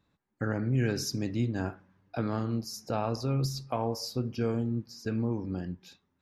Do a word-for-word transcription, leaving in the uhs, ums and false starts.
Ramirez Medina, amongst others, also joined the movement.